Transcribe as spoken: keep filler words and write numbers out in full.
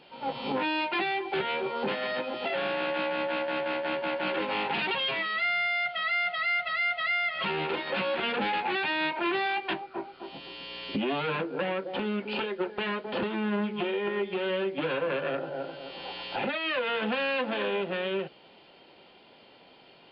Yeah, one, two, check it, one, two, yeah, yeah, yeah. Hey, hey, hey, hey.